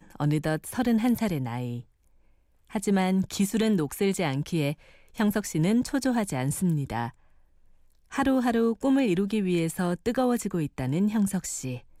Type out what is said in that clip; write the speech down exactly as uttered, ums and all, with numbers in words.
어느덧 서른한 살의 나이. 하지만 기술은 녹슬지 않기에 형석 씨는 초조하지 않습니다. 하루하루 꿈을 이루기 위해서 뜨거워지고 있다는 형석 씨.